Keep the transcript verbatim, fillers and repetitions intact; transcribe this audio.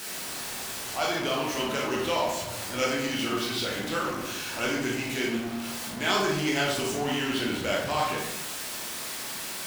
I think Donald Trump got ripped off, and I think he deserves his second term. I think that he can, now that he has the four years in his back pocket,